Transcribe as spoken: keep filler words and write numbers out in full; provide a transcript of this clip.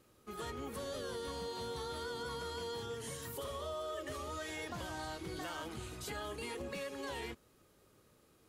Vẫn vương phố núi bạc lặng chào điện biên ngày